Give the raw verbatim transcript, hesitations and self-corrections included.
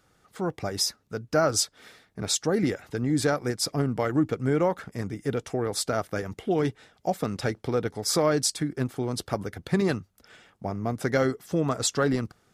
for a place that does. In Australia, the news outlets owned by Rupert Murdoch and the editorial staff they employ often take political sides to influence public opinion. One month ago, former Australian